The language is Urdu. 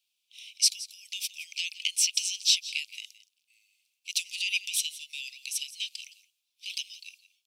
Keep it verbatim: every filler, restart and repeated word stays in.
اس کو code of conduct and citizen شپ کہتے ہیں. یہ جو مجھے نہیں پسند وہ میں اوروں کے ساتھ نہ کروں. ختم ہو گئی.